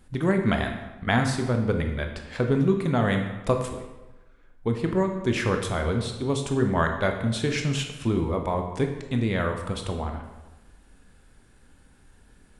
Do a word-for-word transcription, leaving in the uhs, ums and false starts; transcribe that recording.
The great man, massive and benignant, had been looking at him thoughtfully. When he broke the short silence, it was to remark that concessions flew about thick in the air of Costaguana.